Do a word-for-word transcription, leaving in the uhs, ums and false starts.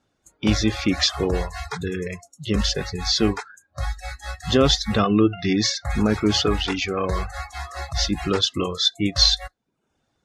easy fix for the game settings. So just download this Microsoft Visual C plus plus. It's